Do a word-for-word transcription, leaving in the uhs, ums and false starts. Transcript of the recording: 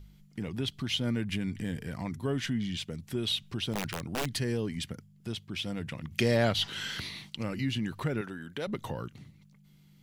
you know, this percentage in, in on groceries, you spent this percentage on retail, you spent this percentage on gas, uh, using your credit or your debit card.